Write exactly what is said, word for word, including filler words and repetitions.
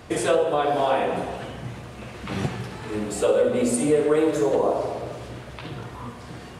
Picks out my mind. In southern B C, it rains a lot.